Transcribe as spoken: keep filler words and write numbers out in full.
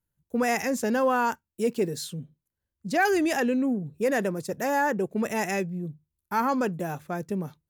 kuma ‘ya'yansa nawa yake da su. Jarumi Ali Nuhu yana da mace ɗaya da kuma ‘ya'ya biyu, Ahmad da Fatima.